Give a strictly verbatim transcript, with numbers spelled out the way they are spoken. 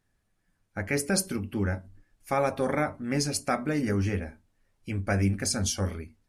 Aquesta estructura fa la torre més estable i lleugera, impedint que s'ensorri.